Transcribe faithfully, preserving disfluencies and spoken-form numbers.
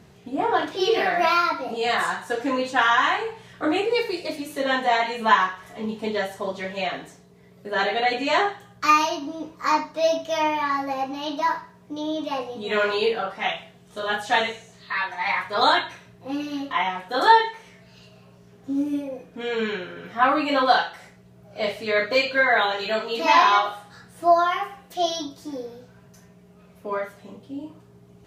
Yeah, like Peter. Peter Rabbit. Yeah, so can we try? Or maybe if, we, if you sit on Daddy's lap and he can just hold your hand. Is that a good idea? I'm a big girl and I don't need anything. You don't need? Okay. So let's try to... I have to look. Mm. I have to look. Mm. Hmm. How are we going to look? If you're a big girl and you don't need help. Fourth pinky. Fourth pinky?